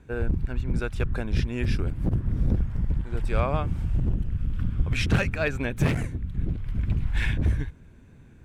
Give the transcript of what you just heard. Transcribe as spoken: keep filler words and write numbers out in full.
äh, habe ich ihm gesagt, ich habe keine Schneeschuhe. Er hat gesagt, ja, aber ich Steigeisen hätte.